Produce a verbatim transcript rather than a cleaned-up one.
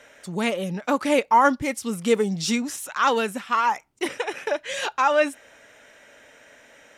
sweating. Okay, armpits was giving juice. I was hot. I was